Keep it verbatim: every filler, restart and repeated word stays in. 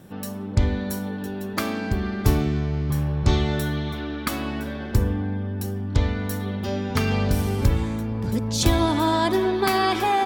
Put your heart in my head.